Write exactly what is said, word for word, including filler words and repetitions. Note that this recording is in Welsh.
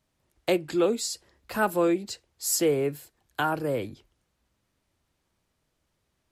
Eglwys, cafwyd, sef, a rei.